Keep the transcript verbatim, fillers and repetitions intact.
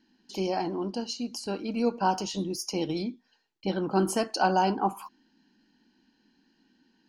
Es bestehe ein Unterschied zur idiopathischen Hysterie, deren Konzept allein auf